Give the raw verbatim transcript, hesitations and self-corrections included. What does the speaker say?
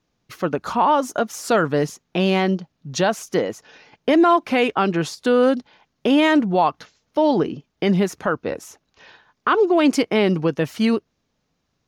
for the cause of service and justice. M L K understood and walked fully in his purpose. I'm going to end with a few